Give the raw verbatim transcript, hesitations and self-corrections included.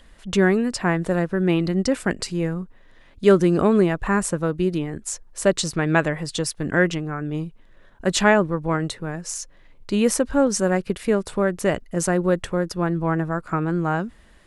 during the time that I've remained indifferent to you, yielding only a passive obedience, such as my mother has just been urging on me, a child were born to us, do you suppose that I could feel towards it as I would towards one born of our common love?